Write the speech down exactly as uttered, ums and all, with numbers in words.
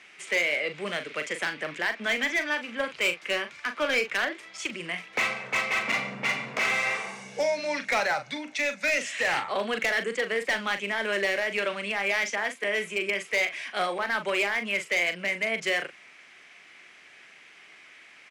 Este bună după ce s-a întâmplat. Noi mergem la bibliotecă. Acolo e cald și bine. Omul care aduce vestea. Omul care aduce vestea în matinalul Radio România Iași astăzi este uh, Oana Boian, este manager